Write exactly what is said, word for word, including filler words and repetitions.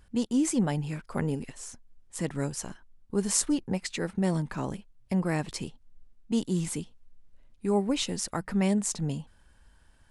"Be easy, Mynheer Cornelius," said Rosa, with a sweet mixture of melancholy and gravity. "Be easy. Your wishes are commands to me."